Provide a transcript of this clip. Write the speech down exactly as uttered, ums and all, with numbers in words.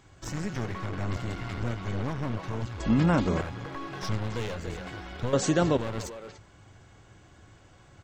sizni jo'ri kardamki در دنیا هم تو ندارد. شنوده عزیز توسیدن با بررسی